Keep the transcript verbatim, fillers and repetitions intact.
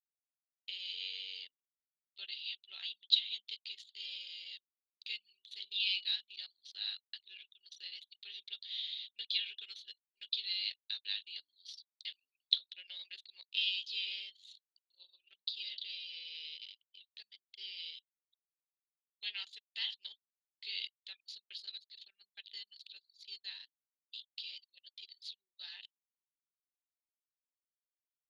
Eh, por ejemplo, hay mucha gente que se que se niega, digamos, a a no reconocer esto. Y, por ejemplo, no quiere reconocer no quiere hablar, digamos, em, con pronombres como ellas, o no quiere directamente, bueno, aceptar, ¿no? Que también son personas que forman parte de nuestra sociedad y que, bueno, tienen su lugar.